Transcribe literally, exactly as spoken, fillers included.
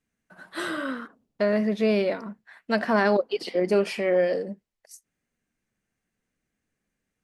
原来是这样，那看来我一直就是